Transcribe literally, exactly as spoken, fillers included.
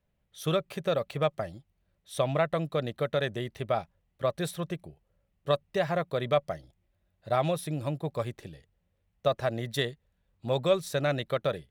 ସୁରକ୍ଷିତ ରଖିବା ପାଇଁ ସମ୍ରାଟଙ୍କ ନିକଟରେ ଦେଇଥିବା ପ୍ରତିଶ୍ରୁତିକୁ ପ୍ରତ୍ୟାହାର କରିବା ପାଇଁ ରାମସିଂହଙ୍କୁ କହିଥିଲେ ତଥା ନିଜେ ମୋଗଲ ସେନା ନିକଟରେ